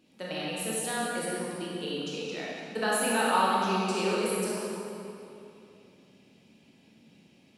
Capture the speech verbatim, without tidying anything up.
The Manny system is a complete game changer. The best thing about Olive and June too is it's a